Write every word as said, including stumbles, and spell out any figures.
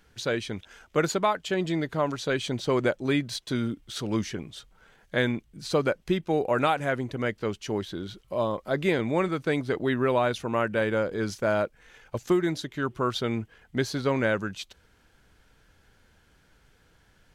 conversation, but it's about changing the conversation so that leads to solutions. And so that people are not having to make those choices. Uh, again, one of the things that we realize from our data is that a food insecure person misses on average